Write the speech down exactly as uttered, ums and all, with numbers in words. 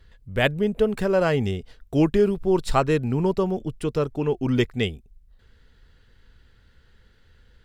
Badminton খেলার আইনে, কোর্টের উপর ছাদের ন্যূনতম উচ্চতার কোনও উল্লেখ নেই।